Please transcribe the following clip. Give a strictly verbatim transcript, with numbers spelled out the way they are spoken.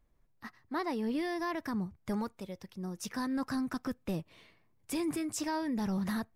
あ、まだ余裕があるかもって思ってる時の時間の感覚って全然違うんだろうなっ